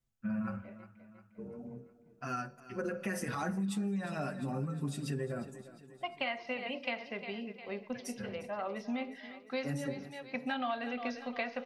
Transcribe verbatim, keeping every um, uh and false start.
अ, तो अ, मतलब कैसे हार्ड पूछूं या नॉर्मल पूछूं, चलेगा आपसे? नहीं, कैसे भी कैसे भी कोई कुछ भी अच्छा, चलेगा। अब इसमें क्विज में अब कैसे? इसमें अब कितना नॉलेज है, किसको कैसे